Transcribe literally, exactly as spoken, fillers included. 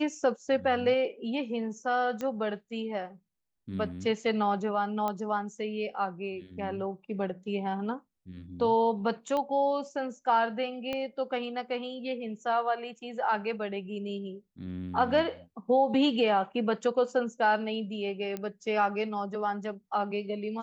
कि सबसे पहले हम्म। ये हिंसा जो बढ़ती है हम्म। बच्चे से नौजवान, नौजवान से ये आगे कह हम्म। लो कि बढ़ती है है ना। तो हम्म। बच्चों को संस्कार देंगे तो कहीं ना कहीं ये हिंसा वाली चीज आगे बढ़ेगी नहीं। अगर हम्म। हो भी गया कि बच्चों को संस्कार नहीं दिए गए, बच्चे आगे नौजवान जब आगे गली